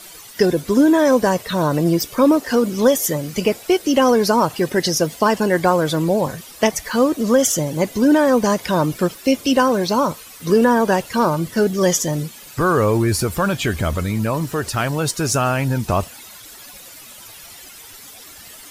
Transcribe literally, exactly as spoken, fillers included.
Go to Blue Nile dot com and use promo code LISTEN to get fifty dollars off your purchase of five hundred dollars or more. That's code LISTEN at Blue Nile dot com for fifty dollars off. Blue Nile dot com, code LISTEN. Burrow is a furniture company known for timeless design and thought.